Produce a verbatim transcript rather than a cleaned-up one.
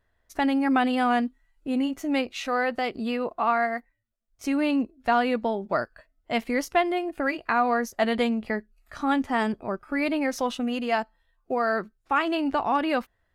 spending your money on. You need to make sure that you are doing valuable work. If you're spending three hours editing your content or creating your social media or finding the audio,